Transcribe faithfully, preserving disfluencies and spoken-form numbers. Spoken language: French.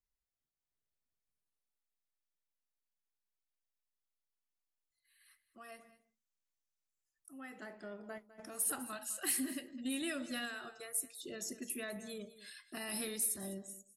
Ouais, ouais, d'accord, d'accord, ça marche. Billy ou bien, ou bien ce que tu, ce que tu as dit, euh, Harry Styles.